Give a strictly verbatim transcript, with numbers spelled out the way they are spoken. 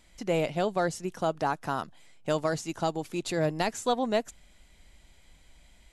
today at hill varsity club dot com. Hill Varsity Club will feature a next level mix